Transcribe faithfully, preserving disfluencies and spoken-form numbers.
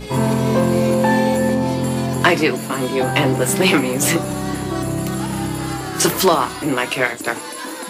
I do find you endlessly amusing. It's a flaw in my character.